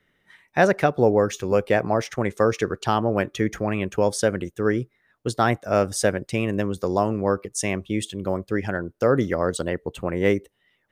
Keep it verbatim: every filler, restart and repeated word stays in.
Has a couple of works to look at. March twenty-first at Retama went two twenty and twelve seventy-three, was ninth of seventeen, and then was the lone work at Sam Houston going three hundred thirty yards on April twenty-eighth.